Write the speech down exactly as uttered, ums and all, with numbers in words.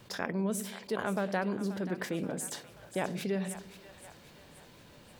tragen muss, der aber dann super bequem ist. Ja, wie viele